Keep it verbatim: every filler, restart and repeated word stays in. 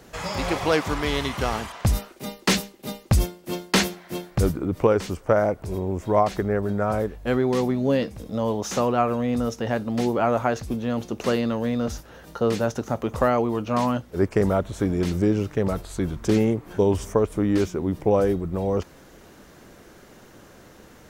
He can play for me anytime. The, the place was packed. It was rocking every night. Everywhere we went, you know, it was sold out arenas. They had to move out of high school gyms to play in arenas because that's the type of crowd we were drawing. They came out to see the individuals, came out to see the team. Those first three years that we played with Norris.